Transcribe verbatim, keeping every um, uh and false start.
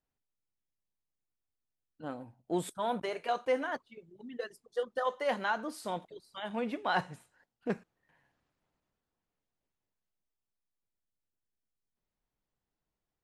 Não, o som dele que é alternativo. Ou melhor, eles podiam ter alternado o som, porque o som é ruim demais.